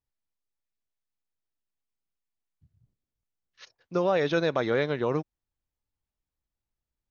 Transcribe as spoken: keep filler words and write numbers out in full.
너가 예전에 막 여행을 여러